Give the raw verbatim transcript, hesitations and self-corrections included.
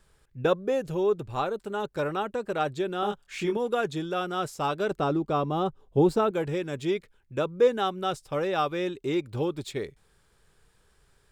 ડબ્બે ધોધ ભારતના કર્ણાટક રાજ્યના શિમોગા જિલ્લાના સાગર તાલુકામાં હોસાગઢે નજીક ડબ્બે નામના સ્થળે આવેલ એક ધોધ છે.